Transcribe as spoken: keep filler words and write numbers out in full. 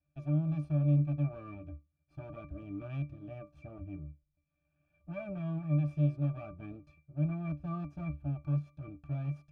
His only Son into the world, so that we might live through him. We are now in the season of Advent, when our thoughts are focused on Christ